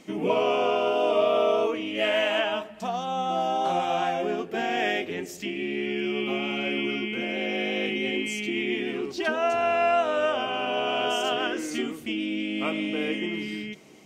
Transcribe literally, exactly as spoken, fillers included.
Whoa, yeah. I will beg and steal. I will beg and steal just to feed. I'm begging.